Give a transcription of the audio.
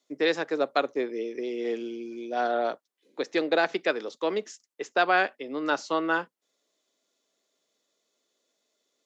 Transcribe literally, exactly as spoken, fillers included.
interesa, que es la parte de, de la cuestión gráfica de los cómics, estaba en una zona